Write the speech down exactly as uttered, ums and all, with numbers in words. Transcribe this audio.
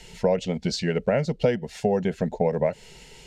fraudulent this year. The Browns have played with four different quarterbacks.